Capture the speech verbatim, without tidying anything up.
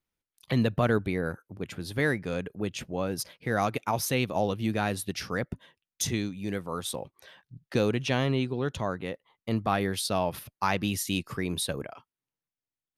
and the butterbeer, which was very good, which was here. I'll I'll save all of you guys the trip to Universal. Go to Giant Eagle or Target and buy yourself I B C cream soda.